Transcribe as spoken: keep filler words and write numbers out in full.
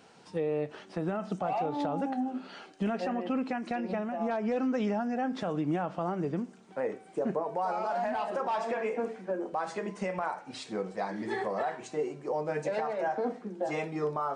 e, Sezen Aksu parçaları çaldık. Dün akşam evet. otururken kendi kendime ya yarın da İlhan İrem çalayım ya falan dedim. Evet. Ya bu, bu aralar her hafta başka bir başka bir tema işliyoruz yani müzik olarak. İşte ondan önceki evet, hafta Cem Yılmaz,